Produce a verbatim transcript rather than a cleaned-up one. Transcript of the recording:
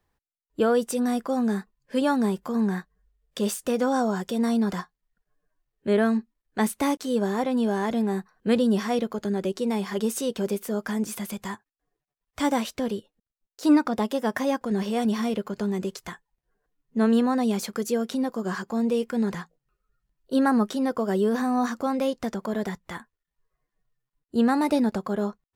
陽一が行こうが、不与が行こうが、決してドアを開けないのだ。無論、マスターキーはあるにはあるが、無理に入ることのできない激しい拒絶を感じさせた。ただ一人、キノコだけがかや子の部屋に入ることができた。飲み物や食事をキノコが運んでいくのだ。今もキノコが夕飯を運んでいったところだった。今までのところ、